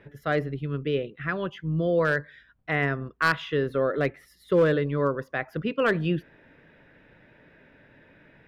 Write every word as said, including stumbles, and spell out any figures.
the size of the human being, how much more um, ashes or like soil in your respect. So people are used